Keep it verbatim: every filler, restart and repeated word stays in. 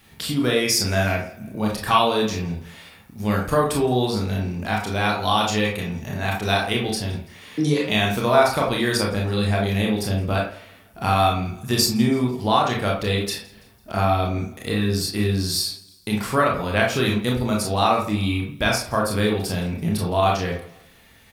Cubase, and then I went to college and learned Pro Tools, and then after that Logic, and, and after that Ableton. Yeah. And for the last couple of years I've been really heavy in Ableton, but um, this new Logic update um, is is incredible. It actually implements a lot of the best parts of Ableton into Logic.